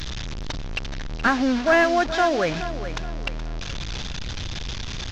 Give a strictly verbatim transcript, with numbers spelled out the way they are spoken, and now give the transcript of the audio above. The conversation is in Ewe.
Ahuhɔe wotsɔ wɔe.